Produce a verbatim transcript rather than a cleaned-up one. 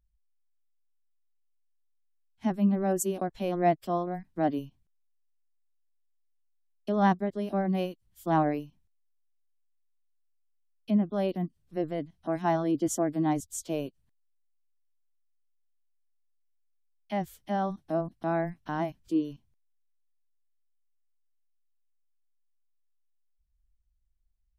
Having a rosy or pale red color, ruddy. Elaborately ornate, flowery. In a blatant, vivid, or highly disorganized state. F L O R I D.